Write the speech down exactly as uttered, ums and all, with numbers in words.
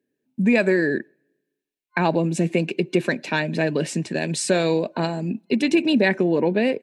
the other albums, I think at different times I listened to them. So um, it did take me back a little bit